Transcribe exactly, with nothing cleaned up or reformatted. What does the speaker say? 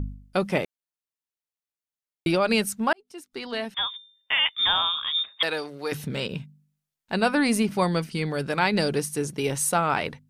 Okay. The audience might just be laughing with me. Another easy form of humor that I noticed is the aside.